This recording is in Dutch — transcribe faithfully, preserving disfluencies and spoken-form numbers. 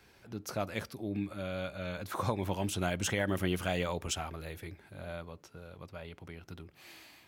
Het gaat echt om uh, uh, het voorkomen van rampscenario's, beschermen van je vrije open samenleving. Uh, wat, uh, wat wij hier proberen te doen.